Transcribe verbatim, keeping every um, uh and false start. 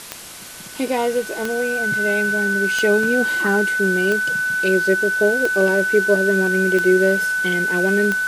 Hey guys, it's Emily, and today I'm going to be showing you how to make a zipper pull. A lot of people have been wanting me to do this, and I wanted